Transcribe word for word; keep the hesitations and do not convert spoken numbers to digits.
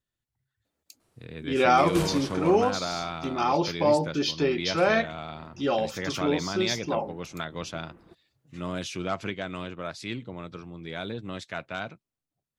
Eh, Ihre Augen sind groß, die Mausspalte steht schräg, die Afterflosse ist lang. No es Sudáfrica, no es Brasil, como en otros mundiales, no es Qatar.